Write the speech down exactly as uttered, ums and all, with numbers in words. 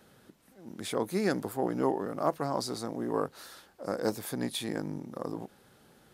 Michel Guillen, before we knew it, we were in opera houses, and we were uh, at the Phoenician, uh, the